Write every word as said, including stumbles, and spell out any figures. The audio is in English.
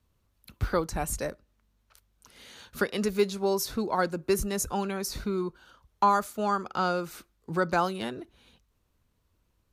protest it. For individuals who are the business owners, who are a form of rebellion,